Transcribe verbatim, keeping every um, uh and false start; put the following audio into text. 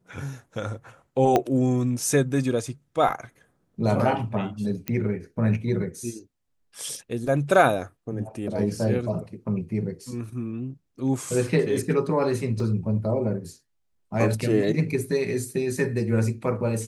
O un set de Jurassic Park. La Con el rampa Cage. del T-Rex, con el T-Rex. Sí. Es la entrada con el Ahí T-Rex, está el ¿cierto? parque con el T-Rex. Ujú. Pero es Uf, que, es que que el otro vale ciento cincuenta dólares. A ver, que a mí me ok. dicen que este, este set de Jurassic Park vale